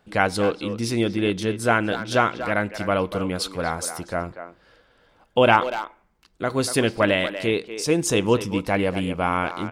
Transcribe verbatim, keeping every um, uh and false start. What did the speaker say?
In caso il disegno di legge Zan già garantiva l'autonomia scolastica. Ora, la questione qual è? Che senza i voti di Italia Viva